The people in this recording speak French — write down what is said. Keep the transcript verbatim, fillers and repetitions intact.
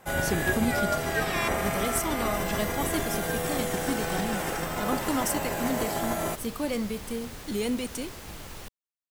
C'est le premier critère. Intéressant, alors. J'aurais pensé que ce critère était plus déterminant. Avant de commencer ta communication, c'est quoi les N B T? Les N B T?